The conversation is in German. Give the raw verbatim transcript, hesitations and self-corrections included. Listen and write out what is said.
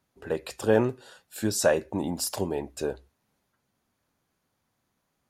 Plektren für Saiteninstrumente.